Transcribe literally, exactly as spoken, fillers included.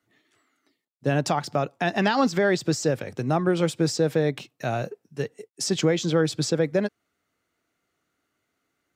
Then it talks about, and, and that one's very specific. The numbers are specific. Uh, the situation is very specific. Then it